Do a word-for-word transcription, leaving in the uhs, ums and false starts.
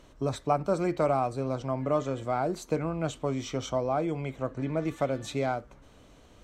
Les plantes litorals i les nombroses valls tenen una exposició solar i un microclima diferenciat.